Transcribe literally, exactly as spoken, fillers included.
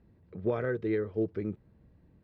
what are they hoping